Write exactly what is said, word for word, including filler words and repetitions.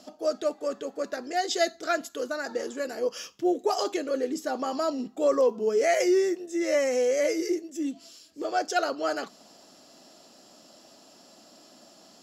Koto koto kota mais j'ai trente ans na besoin na yo pourquoi okendo lelisa mama mukolo boye indi indi mama chala mwana